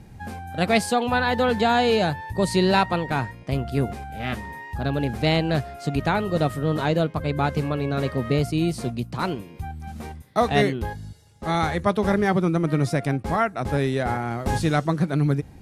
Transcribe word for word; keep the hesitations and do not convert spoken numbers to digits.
Request song man Idol Jai, Kusilapan Ka. Thank you. Ayan. Kada man ni Ben Sugitan. Good afternoon Idol. Pakibati man ni nanay ko Bessie Sugitan. Okay. And, uh, ipatukar mi abot naman doon sa second part. At ay uh, Kusilapan Ka. Ano